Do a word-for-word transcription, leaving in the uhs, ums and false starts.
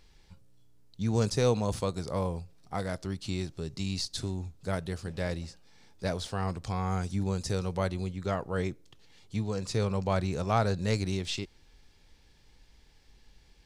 You wouldn't tell motherfuckers, oh, I got three kids, but these two got different daddies. That was frowned upon. You wouldn't tell nobody when you got raped. You wouldn't tell nobody a lot of negative shit.